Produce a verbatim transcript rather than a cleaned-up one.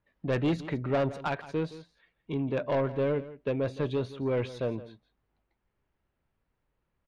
The disk grants access in the order the messages were sent.